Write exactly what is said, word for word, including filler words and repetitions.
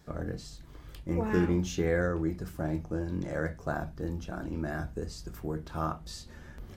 artists, including wow. Cher, Aretha Franklin, Eric Clapton, Johnny Mathis, the Four Tops.